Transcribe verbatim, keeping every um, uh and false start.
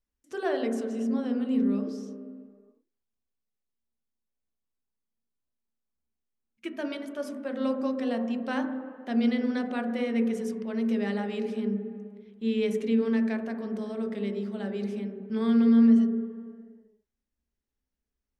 ¿Esto la del exorcismo de Emily Rose? Que también está súper loco que la tipa, también en una parte de que se supone que ve a la Virgen y escribe una carta con todo lo que le dijo la Virgen. No, no mames.